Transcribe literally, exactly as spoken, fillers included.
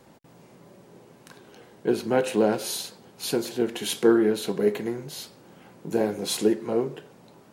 is much less sensitive to spurious awakenings than the sleep mode.